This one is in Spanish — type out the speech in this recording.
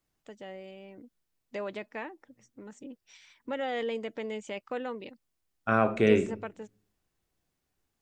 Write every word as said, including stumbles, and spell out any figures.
allá de, de Boyacá, creo que se llama así. Bueno, de la independencia de Colombia. Ah, ok. Entonces esa parte